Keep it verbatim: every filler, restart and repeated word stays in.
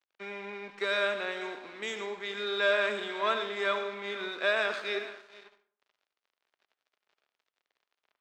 كان يؤمن بالله واليوم الآخر